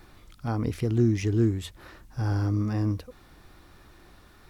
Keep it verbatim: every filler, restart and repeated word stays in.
Um, if you lose, you lose. Um, and